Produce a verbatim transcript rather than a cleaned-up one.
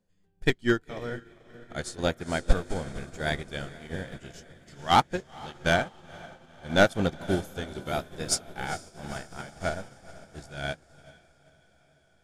Pick your color. I selected my purple. I'm going to drag it down here and just drop it like that. And that's one of the cool things about this app on my iPad is that